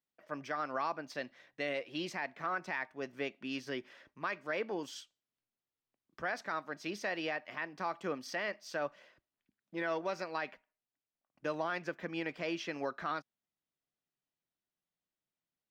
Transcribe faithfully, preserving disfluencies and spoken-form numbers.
from John Robinson that he's had contact with Vic Beasley. Mike Vrabel's press conference, he said he had, hadn't talked to him since. So, you know, it wasn't like the lines of communication were constant.